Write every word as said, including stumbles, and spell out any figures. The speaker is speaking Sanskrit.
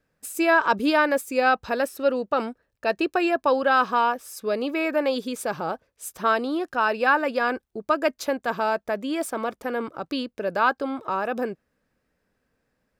अस्य अभियानस्य फलस्वरूपं कतिपयपौराः स्वनिवेदनैः सह स्थानीयकार्यालयान् उपगच्छन्तः तदीयसमर्थनम् अपि प्रदातुम् आरभन्त।